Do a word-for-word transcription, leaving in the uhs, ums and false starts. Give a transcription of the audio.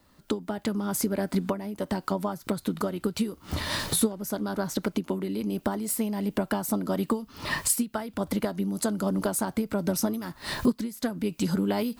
तोपबाट महाशिवरात्रि बढाई तथा कवाज प्रस्तुत गरेको थियो। सो अवसरमा राष्ट्रपति पौडेलले नेपाली सेनाले प्रकाशन गरेको सिपाही पत्रिका विमोचन गर्नुका साथै प्रदर्शनीमा उत्कृष्ट व्यक्तिहरूलाई